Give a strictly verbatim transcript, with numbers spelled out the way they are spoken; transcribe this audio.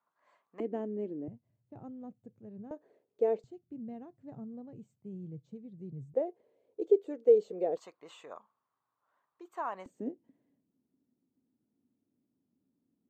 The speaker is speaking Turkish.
Nedenlerine ve anlattıklarına gerçek bir merak ve anlama isteğiyle çevirdiğinizde iki tür değişim gerçekleşiyor. Bir tanesi